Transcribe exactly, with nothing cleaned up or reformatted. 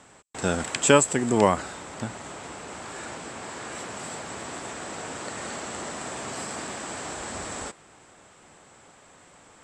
Так, участок два.